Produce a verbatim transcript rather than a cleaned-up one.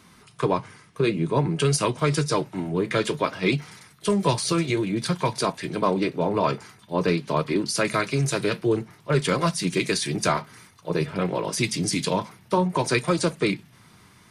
佢話佢哋如果唔遵守規則，就唔會繼續崛起。中國需要與七國集團嘅貿易往來，我哋代表世界經濟嘅一半，我哋掌握自己嘅選擇。我哋向俄羅斯展示咗，當國際規則被